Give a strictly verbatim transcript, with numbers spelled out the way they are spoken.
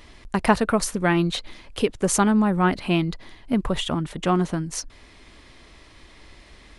I cut across the range, kept the sun in my right hand, and pushed on for Jonathan's.